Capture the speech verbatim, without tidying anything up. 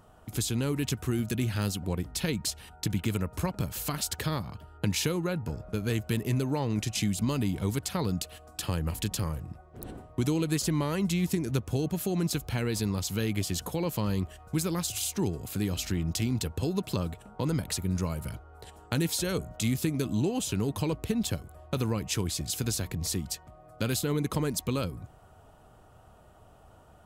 for Tsunoda to prove that he has what it takes to be given a proper fast car and show Red Bull that they've been in the wrong to choose money over talent time after time. With all of this in mind, do you think that the poor performance of Perez in Las Vegas's qualifying was the last straw for the Austrian team to pull the plug on the Mexican driver? And if so, do you think that Lawson or Colapinto are the right choices for the second seat? Let us know in the comments below.